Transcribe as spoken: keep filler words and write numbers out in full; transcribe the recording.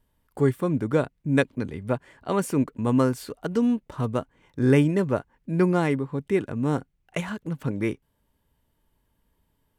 ꯀꯣꯏꯐꯝꯗꯨꯒ ꯅꯛꯅ ꯂꯩꯕ ꯑꯃꯁꯨꯡ ꯃꯃꯜꯁꯨ ꯑꯗꯨꯝ ꯐꯕ ꯂꯩꯅꯕ ꯅꯨꯡꯉꯥꯏꯕ ꯍꯣꯇꯦꯜ ꯑꯃ ꯑꯩꯍꯥꯛꯅ ꯐꯪꯂꯦ ꯫